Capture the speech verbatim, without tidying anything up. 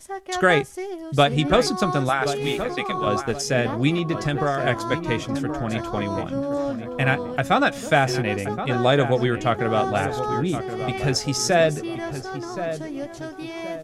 It's great, but he posted something last week, I think it was, that said we need to temper our expectations for twenty twenty-one. And I, I found that fascinating in light of what we were talking about last week, because he said, because he said